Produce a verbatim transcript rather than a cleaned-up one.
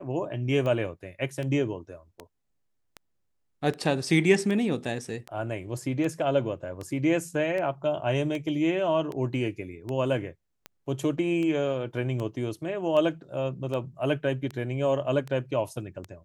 वो एनडीए वाले होते हैं, एक्स एनडीए बोलते हैं उनको। अच्छा, तो सीडीएस में नहीं होता है ऐसे? हाँ नहीं, वो सीडीएस का अलग होता है। वो सीडीएस है आपका आईएमए के लिए और ओटीए के लिए, वो अलग है। वो छोटी ट्रेनिंग होती है उसमें, वो अलग मतलब अलग टाइप की ट्रेनिंग है और अलग टाइप के ऑफिसर निकलते हैं।